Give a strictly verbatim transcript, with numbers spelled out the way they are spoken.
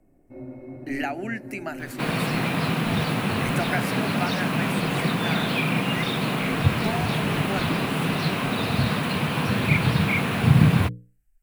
la última resurrección. En esta ocasión van a resucitar todos los muertos.